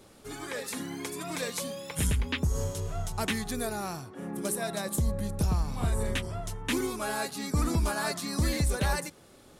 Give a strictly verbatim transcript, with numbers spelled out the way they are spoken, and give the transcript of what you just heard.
I be general, for my side I too bitter. Guru Malachi, Guru Malachi, we so daddy.